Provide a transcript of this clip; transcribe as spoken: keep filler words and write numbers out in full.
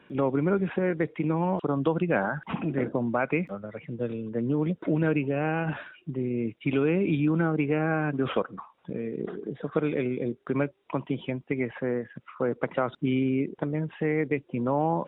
Lo primero que se destinó fueron dos brigadas de combate en la región del, del Ñuble, una brigada de Chiloé y una brigada de Osorno. Eh, eso fue el, el primer contingente que se, se fue despachado. Y también se destinó